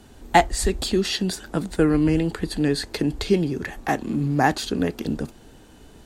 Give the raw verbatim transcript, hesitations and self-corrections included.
Executions of the remaining prisoners continued at Majdanek in the